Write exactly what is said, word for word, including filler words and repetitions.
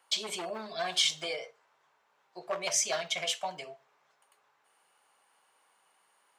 Tive um antes de... O comerciante respondeu.